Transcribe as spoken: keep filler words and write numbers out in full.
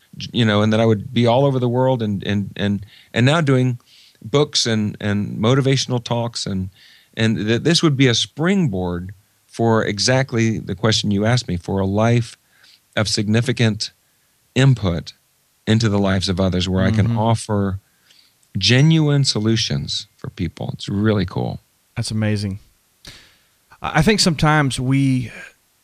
you know, and that I would be all over the world, and and and and now doing books and and motivational talks, and and that this would be a springboard for exactly the question you asked me, for a life of significant input into the lives of others, where mm-hmm. I can offer genuine solutions for people. It's really cool. That's amazing. I think sometimes we